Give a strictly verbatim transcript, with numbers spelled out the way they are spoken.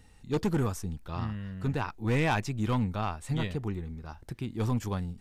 여태 그래왔으니까. 음. 근데 왜 아직 이런가 생각해 볼 예. 일입니다. 특히 여성 주관이